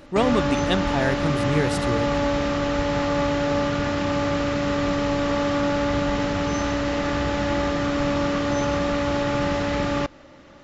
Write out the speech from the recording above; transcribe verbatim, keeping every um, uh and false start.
Rome of the Empire comes nearest to it.